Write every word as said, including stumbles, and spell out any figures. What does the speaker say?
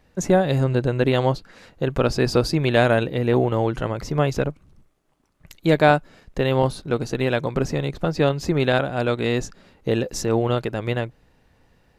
Es donde tendríamos el proceso similar al L uno Ultra Maximizer. Y acá tenemos lo que sería la compresión y expansión, similar a lo que es el C uno, que también